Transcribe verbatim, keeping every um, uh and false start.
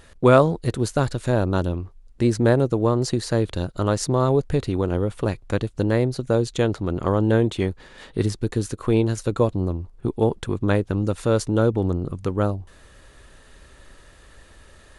Well, it was that affair, madam. These men are the ones who saved her, and I smile with pity when I reflect that if the names of those gentlemen are unknown to you, it is because the Queen has forgotten them, who ought to have made them the first noblemen of the realm.